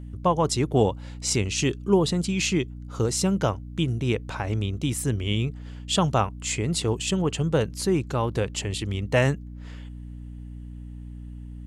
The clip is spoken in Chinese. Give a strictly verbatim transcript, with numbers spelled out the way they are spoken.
报告结果显示，洛杉矶市和香港并列排名第四名，上榜全球生活成本最高的城市名单。